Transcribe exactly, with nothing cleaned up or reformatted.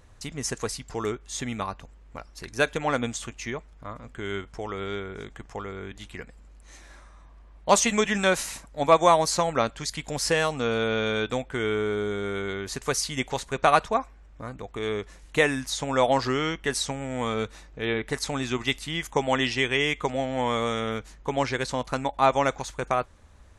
mais cette fois-ci pour le semi-marathon. Voilà, c'est exactement la même structure hein, que, pour le, que pour le dix kilomètres. Ensuite, module neuf, on va voir ensemble hein, tout ce qui concerne euh, donc euh, cette fois-ci les courses préparatoires. Hein, donc, euh, quels sont leurs enjeux, quels sont, euh, euh, quels sont les objectifs, comment les gérer, comment, euh, comment gérer son entraînement avant la course préparatoire.